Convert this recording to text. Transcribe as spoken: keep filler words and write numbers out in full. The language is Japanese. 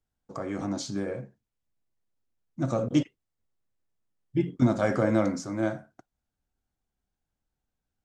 とかいう話で、なんかビッ、ビッグな大会になるんですよね。